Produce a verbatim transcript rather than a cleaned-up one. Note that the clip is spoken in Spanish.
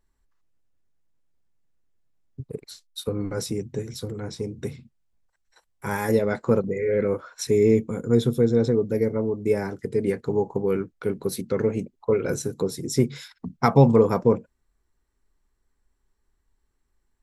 El sol naciente, el sol naciente. Ah, ya me acordé, bro. Sí, pa- eso fue en la Segunda Guerra Mundial, que tenía como, como el, el cosito rojito con las cositas. Sí, Japón, bro, Japón.